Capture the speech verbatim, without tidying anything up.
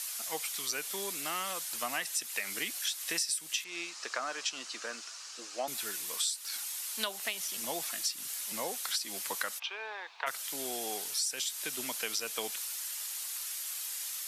общо взето на дванайсети септември ще се случи така нареченият ивент Wanderlust. Много фенси. Много фенси. Много красиво плакатче. Както сещате, думата е взета от